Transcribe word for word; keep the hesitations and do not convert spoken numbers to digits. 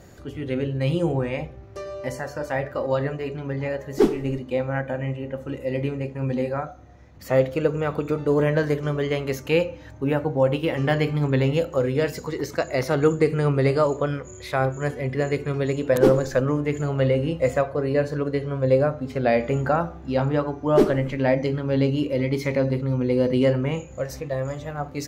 कुछ भी रिवील नहीं हुए हैं। ऐसा इसका साइड का ओआरएम देखने को मिल जाएगा, three sixty degree camera, turn indicator full LED में देखने को मिलेगा। साइड के लुक में आपको जो डोर हैंडल देखने को मिल जाएंगे इसके, वो भी आपको बॉडी के अंदर देखने को मिलेंगे। और रियर से कुछ इसका ऐसा लुक देखने को मिलेगा। ओपन शार्पनेस एंटीना देखने को मिलेगी, पैनोरामिक सनरूफ देखने को मिलेगी। ऐसा आपको रियर से लुक देखने को मिलेगा। पीछे लाइटिंग का यहाँ भी आपको पूरा कनेक्टेड लाइट देखने को मिलेगी, एलईडी सेटअप देखने को मिलेगा रियर में। और इसके डायमेंशन आपकी